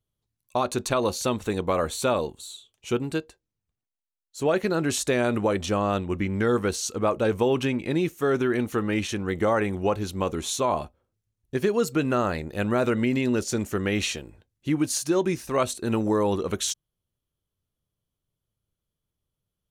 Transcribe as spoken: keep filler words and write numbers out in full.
ought to tell us something about ourselves, shouldn't it? So I can understand why John would be nervous about divulging any further information regarding what his mother saw. If it was benign and rather meaningless information, he would still be thrust in a world of extreme